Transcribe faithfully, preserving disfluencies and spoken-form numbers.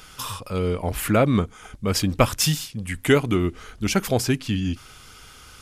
euh, en flammes, bah, c'est une partie du cœur de, de chaque Français qui...